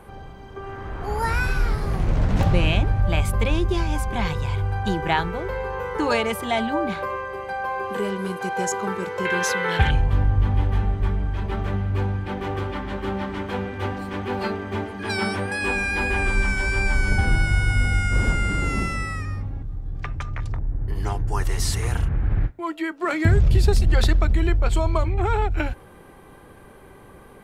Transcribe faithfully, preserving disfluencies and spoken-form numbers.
¡Wow! ¿Ven? La estrella es Briar. Y Bramble, tú eres la luna. Realmente te has convertido en su madre. No puede ser. Oye, Briar, quizás ella sepa qué le pasó a mamá.